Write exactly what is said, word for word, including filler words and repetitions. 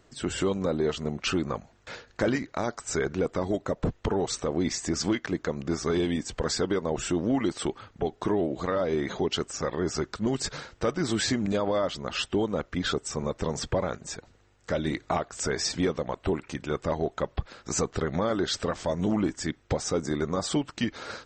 усё належным чынам. Калі акцыя для таго, каб проста выйсці з выклікам ды заявіць пра сябе на ўсю вуліцу, бо кроў грае і хочацца рызыкнуць, тады зусім не важна, што напішацца на транспаранце. Калі акцыя сведама толькі для таго, каб затрымалі, штрафанулі ці пасадзілі на суткі,